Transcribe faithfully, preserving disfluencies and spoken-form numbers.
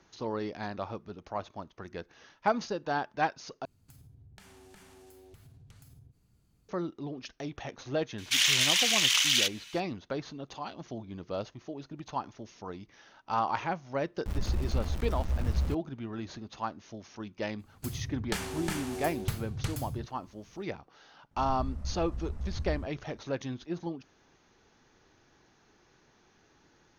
story, and I hope that the price point's pretty good. Having said that, that's a launched Apex Legends, which is another one of E A's games based on the Titanfall universe. We thought it was going to be Titanfall three. Uh, I have read that this is a spin-off and it's still going to be releasing a Titanfall three game, which is going to be a premium game, so there still might be a Titanfall three out. Um, so the, this game, Apex Legends, is launched